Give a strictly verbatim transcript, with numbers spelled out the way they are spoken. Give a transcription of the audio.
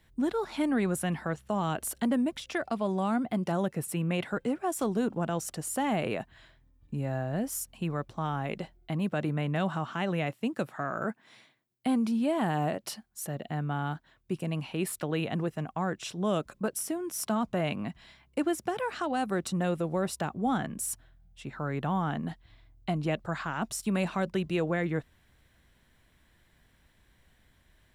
Little Henry was in her thoughts, and a mixture of alarm and delicacy made her irresolute what else to say. "Yes," he replied. "Anybody may know how highly I think of her." "And yet," said Emma, beginning hastily and with an arch look, but soon stopping. It was better, however, to know the worst at once. She hurried on. "And yet perhaps you may hardly be aware your